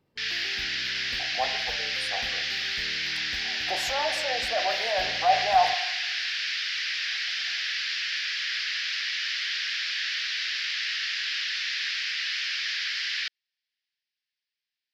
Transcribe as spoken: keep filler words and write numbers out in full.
Wonderful being sovereign. The services that we're in right now.